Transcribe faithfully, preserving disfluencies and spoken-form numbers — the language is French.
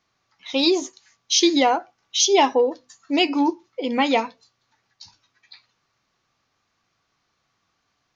Rize, Chiya, Chiaro, Megu et Maya.